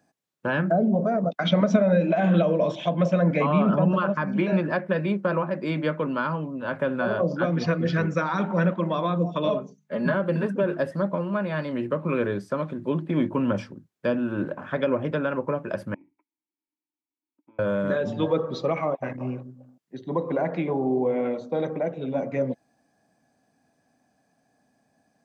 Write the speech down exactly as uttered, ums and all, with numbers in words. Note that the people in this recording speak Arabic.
فاهم؟ أيوه فاهمك، عشان مثلًا الأهل أو الأصحاب مثلًا جايبين، آه، فأنت هم خلاص تيجي حابين تاكل. الأكلة دي، فالواحد إيه، بياكل معاهم، أكلنا خلاص بقى، أكلة مش ه مش seafood. هنزعّلكم، هناكل مع بعض وخلاص. إنما بالنسبة للأسماك عمومًا يعني مش باكل غير السمك البلطي ويكون مشوي، ده الحاجة الوحيدة اللي أنا باكلها في الأسماك. لأ آآ أسلوبك بصراحة يعني أسلوبك في الأكل وستايلك في الأكل لأ جامد.